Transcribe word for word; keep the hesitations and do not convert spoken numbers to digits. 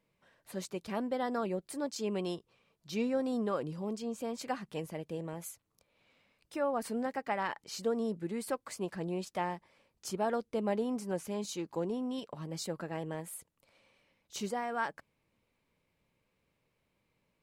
そしてキャンベラのよっつのチームにじゅうよにんの日本人選手が派遣されています。今日はその中からシドニーブルーソックスに加入した千葉ロッテマリーンズの選手ごにんにお話を伺います。取材は